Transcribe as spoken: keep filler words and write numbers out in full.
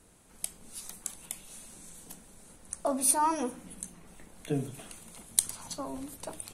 O bir şey var mı? Evet. Oldu.